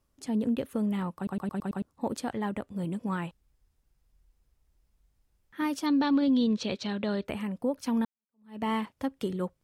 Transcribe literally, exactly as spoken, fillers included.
cho những địa phương nào có, có, có, có, có hỗ trợ lao động người nước ngoài. hai trăm ba mươi nghìn trẻ chào đời tại Hàn Quốc trong năm hai không hai ba, thấp kỷ lục.